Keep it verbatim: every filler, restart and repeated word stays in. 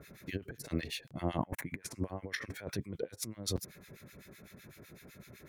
ihre Pizza nicht äh, aufgegessen war, aber schon fertig mit Essen. Also